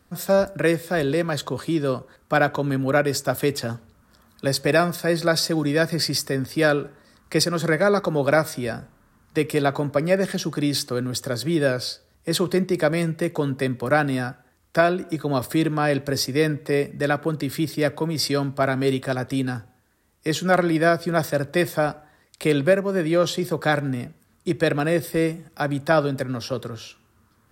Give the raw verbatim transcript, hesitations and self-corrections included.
Reza el lema escogido para conmemorar esta fecha. La esperanza es la seguridad existencial que se nos regala como gracia de que la compañía de Jesucristo en nuestras vidas es auténticamente contemporánea, tal y como afirma el presidente de la Pontificia Comisión para América Latina. Es una realidad y una certeza que el Verbo de Dios se hizo carne y permanece habitado entre nosotros.